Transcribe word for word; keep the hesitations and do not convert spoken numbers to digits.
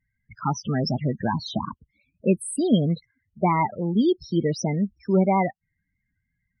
customers at her dress shop. It seemed that Lee Peterson, who had had